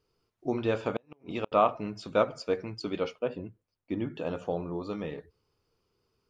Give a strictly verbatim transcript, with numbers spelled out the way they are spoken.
Um der Verwendung Ihrer Daten zu Werbezwecken zu widersprechen, genügt eine formlose Mail.